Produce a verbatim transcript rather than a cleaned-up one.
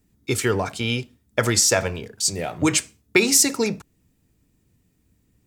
if you're lucky, every seven years. Yeah. Which basically